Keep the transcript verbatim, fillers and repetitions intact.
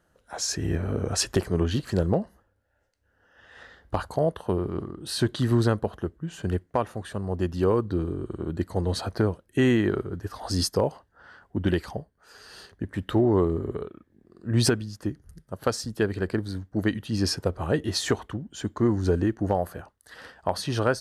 assez, euh, assez technologique finalement. Par contre, euh, ce qui vous importe le plus, ce n'est pas le fonctionnement des diodes, euh, des condensateurs et euh, des transistors, ou de l'écran, mais plutôt euh, l'usabilité, la facilité avec laquelle vous pouvez utiliser cet appareil, et surtout, ce que vous allez pouvoir en faire. Alors si je reste